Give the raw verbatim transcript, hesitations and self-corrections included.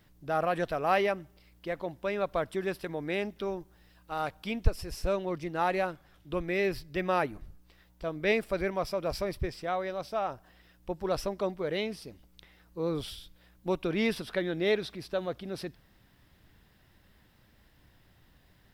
da Rádio Atalaia, que acompanham a partir deste momento a quinta sessão ordinária do mês de maio. Também fazer uma saudação especial à nossa população campoerense, os motoristas, os caminhoneiros que estão aqui no setor.